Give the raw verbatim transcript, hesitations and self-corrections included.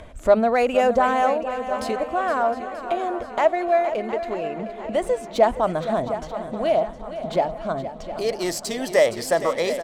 From the radio From the dial radio to the cloud and everywhere in between, this is Jeff on the Hunt with Jeff Hunt. It is Tuesday, December eighth,